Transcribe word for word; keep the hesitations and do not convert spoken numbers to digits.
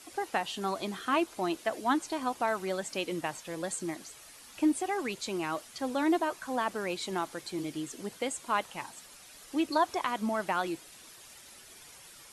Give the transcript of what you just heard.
a professional in High Point that wants to help our real estate investor listeners. Consider reaching out to learn about collaboration opportunities with this podcast. We'd love to add more value.